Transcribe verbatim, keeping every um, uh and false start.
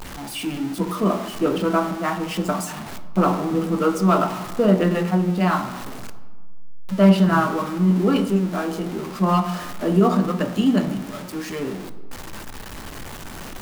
啊去做客，有的时候到他们家去吃早餐，她老公就负责做了。对对对，他就是这样的。但是呢，我们我也接触到一些，比如说，呃，也有很多本地的那个，就是